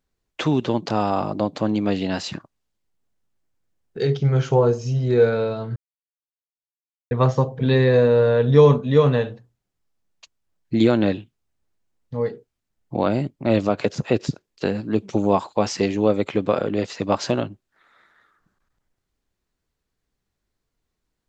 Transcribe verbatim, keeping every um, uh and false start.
tout dans ta, dans ton imagination. Et qui me choisit, euh, il va s'appeler euh, Lion- Lionel. Lionel, Oui. ouais, elle va être, être le pouvoir, quoi, c'est jouer avec le, Ba- le F C Barcelone.